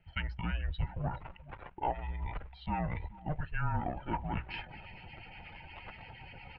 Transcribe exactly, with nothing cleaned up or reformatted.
things that I use it for. Um, so, over here I'll have, like,